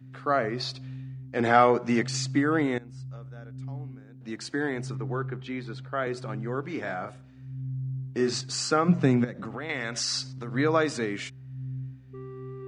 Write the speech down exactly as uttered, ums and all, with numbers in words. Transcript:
Christ and how the experience of that atonement, the experience of the work of Jesus Christ on your behalf, is something that grants the realization